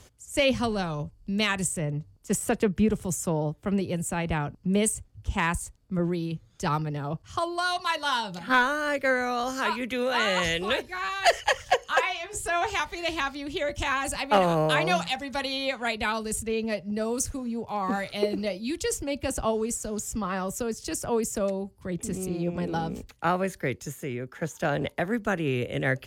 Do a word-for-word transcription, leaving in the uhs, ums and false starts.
say hello, Madison, to such a beautiful soul from the inside out, Miss Cass Marie Domino. Hello, my love. Hi, girl. How oh, you doing? Oh, my gosh. I am so happy to have you here, Cass. I mean, oh. I know everybody right now listening knows who you are, and you just make us always so smile. So it's just always so great to see you, my love. Always great to see you, Krista, and everybody in our